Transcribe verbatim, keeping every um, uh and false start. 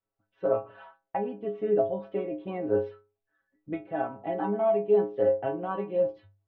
So I hate to see the whole state of Kansas become, and I'm not against it. I'm not against